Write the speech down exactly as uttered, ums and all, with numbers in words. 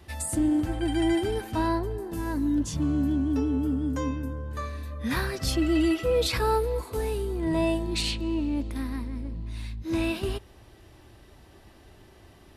四方尽，蜡炬成灰泪湿干。